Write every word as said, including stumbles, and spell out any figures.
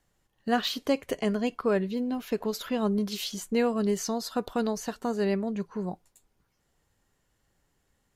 L'architecte Enrico Alvino fait construire un édifice néo-Renaissance reprenant certains éléments du couvent.